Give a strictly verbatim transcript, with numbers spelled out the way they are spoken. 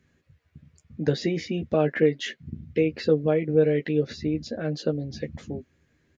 The C C partridge takes a wide variety of seeds and some insect food.